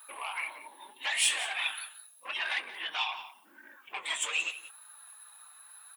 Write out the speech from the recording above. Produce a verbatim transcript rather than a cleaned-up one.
但是我想让你知道，我之所以